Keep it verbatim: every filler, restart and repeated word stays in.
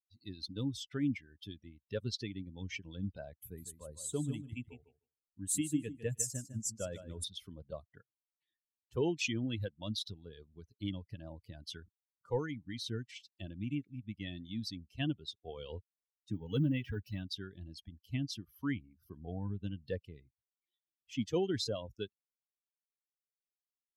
is no stranger to the devastating emotional impact faced by so many people receiving a death sentence diagnosis from a doctor. Told she only had months to live with anal canal cancer, Corey researched and immediately began using cannabis oil to eliminate her cancer and has been cancer-free for more than a decade. She told herself that